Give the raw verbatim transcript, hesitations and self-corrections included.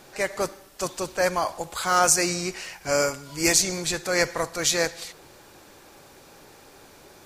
Jako toto téma obcházejí, věřím, že to je proto, že